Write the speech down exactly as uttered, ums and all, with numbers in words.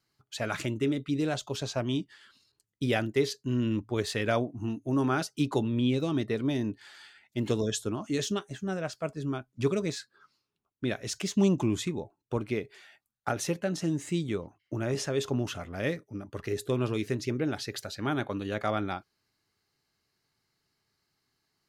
O sea, la gente me pide las cosas a mí y antes pues era uno más y con miedo a meterme en, en todo esto, ¿no? Y es una, es una de las partes más... Yo creo que es... Mira, es que es muy inclusivo, porque al ser tan sencillo, una vez sabes cómo usarla, ¿eh? Una, porque esto nos lo dicen siempre en la sexta semana, cuando ya acaban la...